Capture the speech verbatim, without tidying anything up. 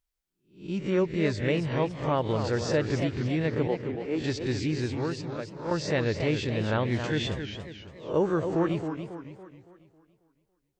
Ethiopia's main health problems are said to be communicable contagious diseases worsened by poor sanitation and malnutrition. Over forty